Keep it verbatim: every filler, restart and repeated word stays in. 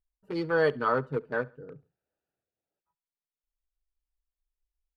Favorite Naruto character?